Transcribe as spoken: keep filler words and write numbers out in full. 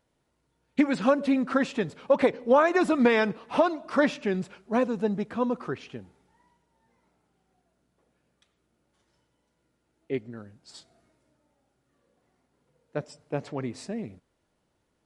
He was hunting Christians. Okay, why does a man hunt Christians rather than become a Christian? Ignorance. That's, that's what he's saying.